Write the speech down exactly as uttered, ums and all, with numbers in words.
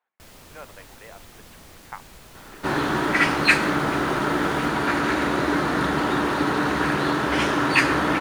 Når en regulær kamp.